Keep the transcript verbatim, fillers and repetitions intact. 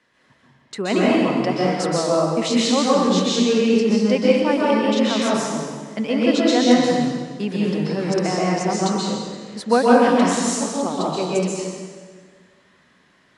To anyone on Declan's world, if she told them that she believed in a dignified English household, an English gentleman, even an imposed heir presumptive, was working out a simple plot against it.